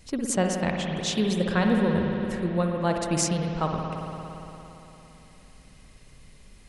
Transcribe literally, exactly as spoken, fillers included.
to with satisfaction that she was the kind of woman with whom one would like to be seen in public.